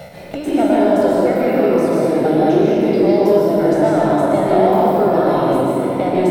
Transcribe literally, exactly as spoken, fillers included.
These chemicals are very useful in controlling ourselves and all fertilizers and